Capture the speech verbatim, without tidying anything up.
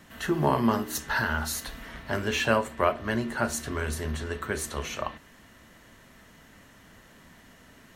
Two more months passed, and the shelf brought many customers into the crystal shop.